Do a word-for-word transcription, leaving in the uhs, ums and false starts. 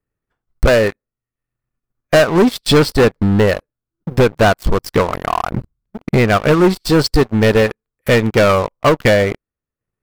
But at least just admit that that's what's going on. You know, at least just admit it and go, okay,